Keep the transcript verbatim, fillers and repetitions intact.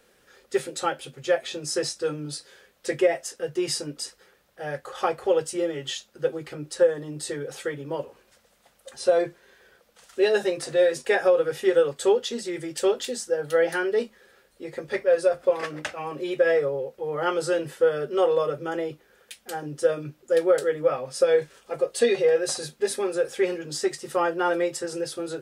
different types of projection systems to get a decent uh, high quality image that we can turn into a three D model. So the other thing to do is get hold of a few little torches, U V torches. They're very handy. You can pick those up on, on eBay or, or Amazon for not a lot of money, and um, they work really well. So I've got two here. This is this one's at three hundred sixty-five nanometers and this one's at